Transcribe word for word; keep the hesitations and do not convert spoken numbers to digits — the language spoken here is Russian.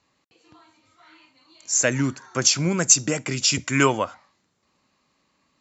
салют почему на тебя кричит лева